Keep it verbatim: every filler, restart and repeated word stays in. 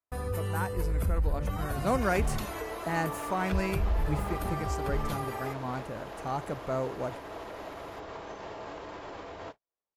But Matt is an incredible entrepreneur in his own right. And finally, we think it's the right time to bring him on to talk about what